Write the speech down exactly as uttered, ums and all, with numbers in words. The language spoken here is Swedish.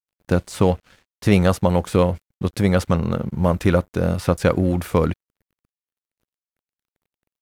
så tvingas man också, då tvingas man, man till att, så att säga, ord följer.